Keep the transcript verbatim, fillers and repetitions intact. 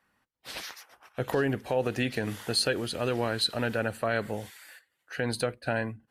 According to Paul the Deacon, the site was otherwise unidentifiable, transductine